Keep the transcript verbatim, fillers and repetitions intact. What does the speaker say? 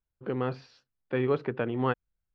Lo que más te digo es que te animo a